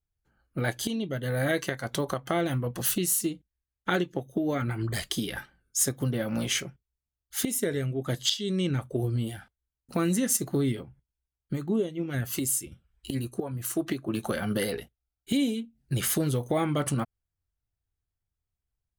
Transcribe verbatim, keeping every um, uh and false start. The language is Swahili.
lakini badala yake akatoka pale ambapo fisi alipokuwa anamdakia. Sekunde ya mwisho, fisi alianguka chini na kuumia. Kuanzia siku hiyo, miguu ya nyuma ya fisi ilikuwa mifupi kuliko ya mbele. Hii ni funzo kwamba tuna